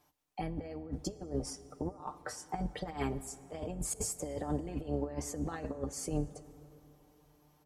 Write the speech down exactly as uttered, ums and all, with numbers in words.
and they would deal with rocks and plants that insisted on living where survival seemed